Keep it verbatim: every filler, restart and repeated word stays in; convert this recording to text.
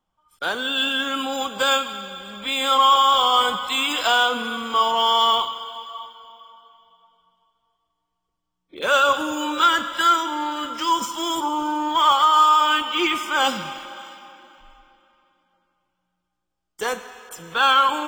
فالمدبرات أمرا يوم ترجف الراجفة تتبع